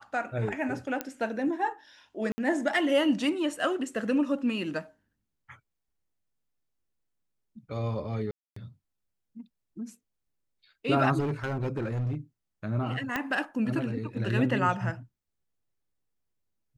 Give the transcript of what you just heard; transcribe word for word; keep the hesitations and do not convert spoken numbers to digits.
اكتر ايوه حاجه الناس كلها بتستخدمها. والناس بقى اللي هي الجينيوس قوي بيستخدموا الهوت ميل ده. اه ايوه. بس ايه لا انا بقى؟ عايز اقول لك حاجه بجد الايام دي، يعني ايه انا العاب بقى الكمبيوتر انا اللي انت كنت غاوي الايام دي مش، تلعبها؟